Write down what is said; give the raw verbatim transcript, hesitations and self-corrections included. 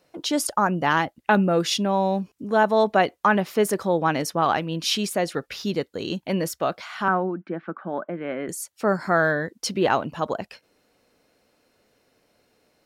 just on that emotional level, but on a physical one as well. I mean, she says repeatedly in this book how difficult it is for her to be out in public.